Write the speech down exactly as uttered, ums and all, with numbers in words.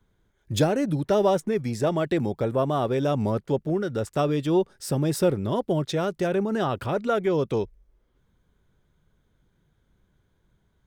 જ્યારે દૂતાવાસને વિઝા માટે મોકલવામાં આવેલા મહત્વપૂર્ણ દસ્તાવેજો સમયસર ન પહોંચ્યા ત્યારે મને આઘાત લાગ્યો હતો.